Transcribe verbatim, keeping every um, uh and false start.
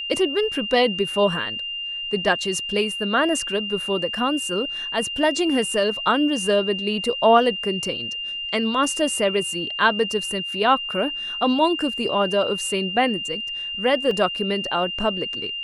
It had been prepared beforehand. The Duchess placed the manuscript before the council as pledging herself unreservedly to all it contained, and Master Cerisy, Abbot of Saint Fiacre, a monk of the Order of Saint Benedict, read the document out publicly.